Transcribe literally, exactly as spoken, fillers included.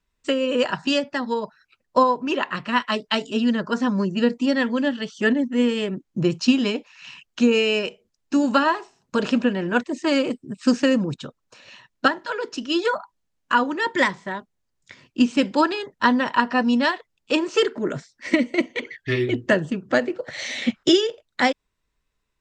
irse a fiestas o, o mira, acá hay, hay, hay una cosa muy divertida en algunas regiones de, de Chile que tú vas, por ejemplo, en el norte se sucede mucho. Van todos los chiquillos a una plaza y se ponen a, na- a caminar en círculos. Sí. Es tan simpático. Y